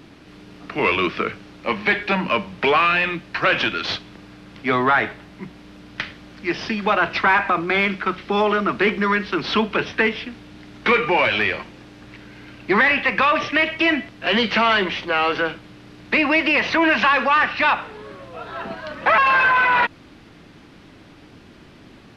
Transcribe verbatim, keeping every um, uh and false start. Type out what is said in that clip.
Poor Luther, a victim of blind prejudice. You're right. You see what a trap a man could fall in of ignorance and superstition? Good boy, Leo. You ready to go, Snitkin? Any time, Schnauzer. Be with you as soon as I wash up.